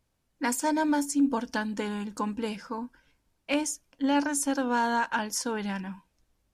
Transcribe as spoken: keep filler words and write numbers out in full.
La sala más importante del complejo es la reservada al soberano.